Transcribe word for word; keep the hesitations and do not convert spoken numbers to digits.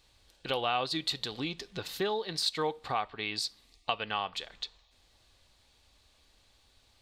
It allows you to delete the fill and stroke properties of an object.